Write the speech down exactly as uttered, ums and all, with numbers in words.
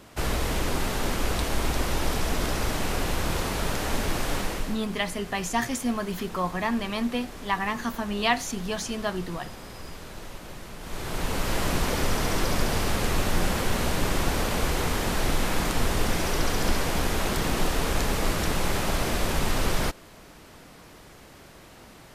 Mientras el paisaje se modificó grandemente, la granja familiar siguió siendo habitual.